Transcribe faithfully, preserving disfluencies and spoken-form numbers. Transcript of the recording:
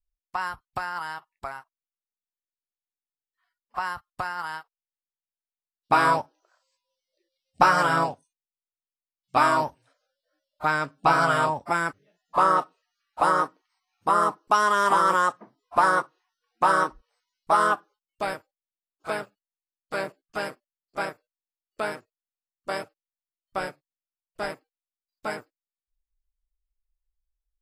pa pa pa pa pa bow bow bow pa pa pa pa pa pa pa pa pa pa pa pa